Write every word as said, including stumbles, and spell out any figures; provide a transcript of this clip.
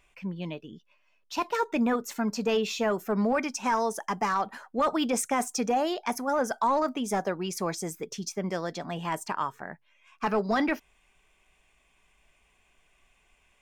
community. Check out the notes from today's show for more details about what we discussed today, as well as all of these other resources that Teach Them Diligently has to offer. Have a wonderful